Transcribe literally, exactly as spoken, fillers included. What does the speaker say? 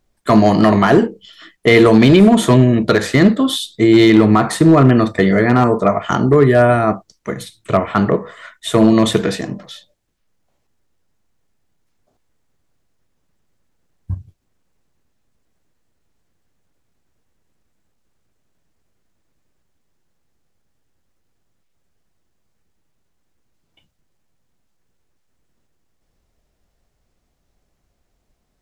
como normal. Eh, lo mínimo son trescientos y lo máximo, al menos que yo he ganado trabajando ya, pues trabajando, son unos setecientos.